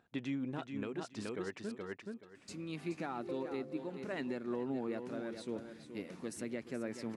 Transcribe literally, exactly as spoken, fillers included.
Did you not Did you notice not discouragement? discouragement? Il significato è di comprenderlo noi attraverso eh, questa chiacchierata che stiamo